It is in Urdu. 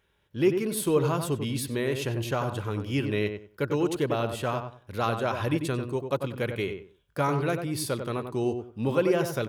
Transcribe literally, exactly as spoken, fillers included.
لیکن سولہ سو بیس میں شہنشاہ جہانگیر نے کٹوچ کے بادشاہ راجہ ہری چند کو قتل کرکے کانگڑا کی سلطنت کو مغلیہ سلطنت